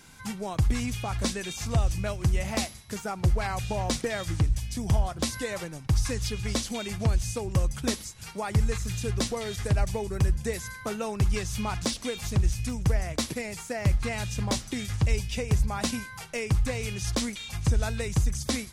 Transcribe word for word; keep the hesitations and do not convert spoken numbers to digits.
You want beef? I can let a slug melt in your hat, cause I'm a wild barbarian. Too hard, I'm scaring them. Century twenty-one solar eclipse. While you listen to the words that I wrote on the disc. Felonious, my description is do-rag. Pants sag down to my feet. A K is my heat. A day in the street till I lay six feet.